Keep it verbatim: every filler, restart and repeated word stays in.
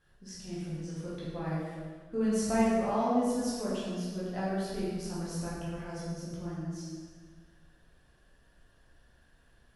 This came from his afflicted wife, who, in spite of all his misfortunes, would ever speak with some respect of her husband's employments.